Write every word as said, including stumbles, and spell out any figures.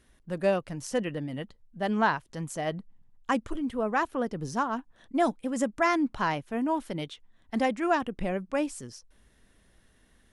The girl considered a minute, then laughed and said, "I put into a raffle at a bazaar. No, it was a bran pie for an orphanage, and I drew out a pair of braces."